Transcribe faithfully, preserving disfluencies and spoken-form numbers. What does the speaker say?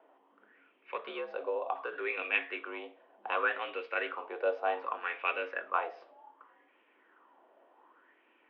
Forty years ago, after doing a math degree, I went on to study computer science on my father's advice.